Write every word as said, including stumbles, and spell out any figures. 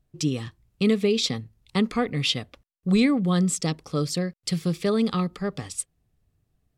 idea, innovation, and partnership, we're one step closer to fulfilling our purpose